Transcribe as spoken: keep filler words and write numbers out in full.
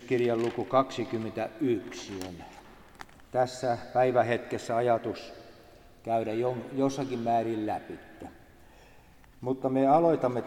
Kirjan luku kaksikymmentäyksi on tässä päivähetkessä ajatus käydä jossakin määrin läpi. Mutta me aloitamme